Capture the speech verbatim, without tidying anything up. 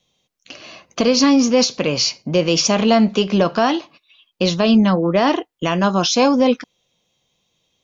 Tres anys després de deixar l'antic local, es va inaugurar la nova seu del castell.